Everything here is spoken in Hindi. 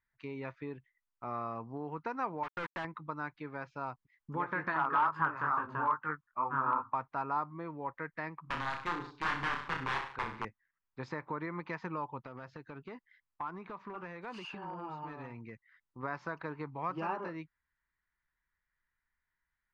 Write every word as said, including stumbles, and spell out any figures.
के, या फिर आ, वो होता है ना वाटर टैंक बना के वैसा, वाटर टैंक तालाब अच्छा, अच्छा, हाँ, अच्छा, वाटर हाँ, तालाब में वाटर टैंक बना के उसके अंदर उसको लॉक करके, जैसे एक्वेरियम में कैसे लॉक होता है वैसे करके पानी का फ्लो रहेगा लेकिन वो उसमें रहेंगे, वैसा करके बहुत सारे यार तरीके।